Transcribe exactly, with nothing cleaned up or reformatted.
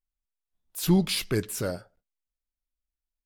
Zugspitze